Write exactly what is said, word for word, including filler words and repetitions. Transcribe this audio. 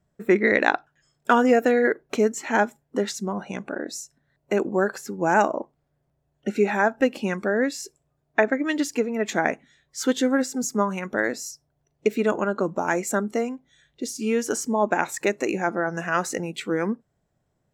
figure it out. All the other kids have their small hampers. It works well. If you have big hampers, I recommend just giving it a try. Switch over to some small hampers. If you don't want to go buy something, just use a small basket that you have around the house in each room.